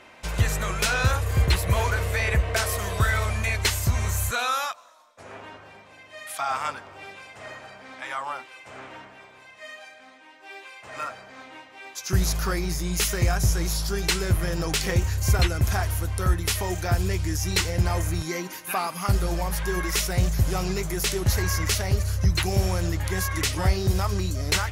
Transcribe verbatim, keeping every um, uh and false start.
It's no love, it's motivated by some real niggas who's up. five hundred. Hey, y'all run. Look. Streets crazy, say I say street living, okay. Selling pack for thirty-four, got niggas eating out V A. five hundred, I'm still the same. Young niggas still chasing chains. You going against the grain, I'm eating. I